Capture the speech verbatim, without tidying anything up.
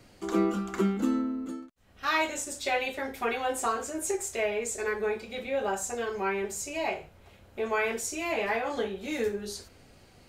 Hi, this is Jenny from twenty-one Songs in six days, and I'm going to give you a lesson on Y M C A. In Y M C A, I only use